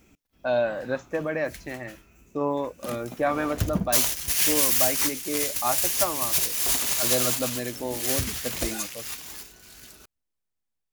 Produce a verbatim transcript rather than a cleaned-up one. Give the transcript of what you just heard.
अ, रास्ते बड़े अच्छे हैं, तो अ, क्या मैं मतलब बाइक को बाइक लेके आ सकता हूँ वहाँ पे? अगर मतलब मेरे को वो दिक्कत नहीं हो तो?